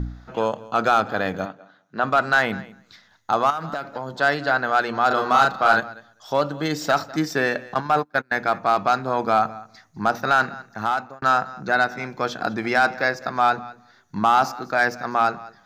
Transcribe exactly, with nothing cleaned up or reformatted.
को आगाह करेगा। नंबर नाइन, अवाम तक पहुंचाई जाने वाली मालूमात पर खुद भी सख्ती से अमल करने का पाबंद होगा। मसलन हाथ धोना, जरासीम कुश अद्वियात का इस्तेमाल, मास्क का इस्तेमाल,